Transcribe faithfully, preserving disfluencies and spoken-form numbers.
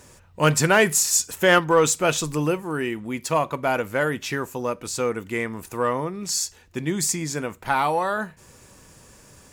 On tonight's Fan Bros special delivery, we talk about a very cheerful episode of Game of Thrones, the new season of Power,